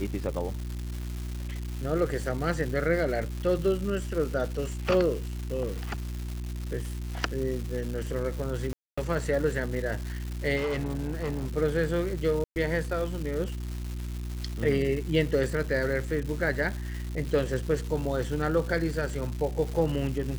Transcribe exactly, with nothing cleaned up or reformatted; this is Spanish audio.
Listo, y se acabó. No, lo que estamos haciendo es regalar todos nuestros datos, todos, todos. Pues, eh, de nuestro reconocimiento facial, o sea, mira, eh, en, un, en un proceso, yo viajé a Estados Unidos uh-huh. eh, y entonces traté de abrir Facebook allá. Entonces, pues como es una localización poco común, yo nunca